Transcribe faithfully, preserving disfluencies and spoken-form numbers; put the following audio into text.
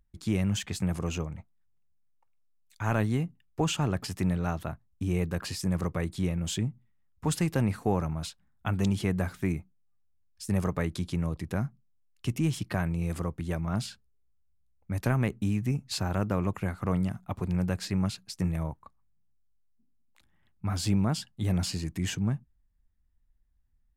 Ευρωπαϊκή Ένωση και στην Ευρωζώνη. Άραγε, πώς άλλαξε την Ελλάδα η ένταξη στην Ευρωπαϊκή Ένωση, πώς θα ήταν η χώρα μας αν δεν είχε ενταχθεί στην Ευρωπαϊκή Κοινότητα και τι έχει κάνει η Ευρώπη για μας? Μετράμε ήδη σαράντα ολόκληρα χρόνια από την ένταξή μας στην ΕΟΚ. Μαζί μας για να συζητήσουμε